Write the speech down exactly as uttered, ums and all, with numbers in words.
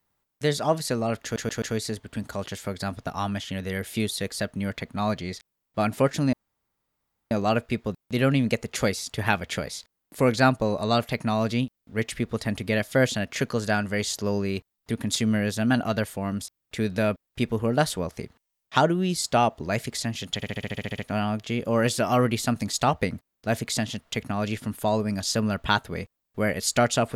There's obviously a lot of cho- cho- cho- choices between cultures. For example, the Amish, you know, they refuse to accept newer technologies. But unfortunately, a lot of people, they don't even get the choice to have a choice. For example, a lot of technology, rich people tend to get it first, and it trickles down very slowly through consumerism and other forms to the people who are less wealthy. How do we stop life extension te- te- te- te- technology, or is there already something stopping life extension technology from following a similar pathway where it starts off with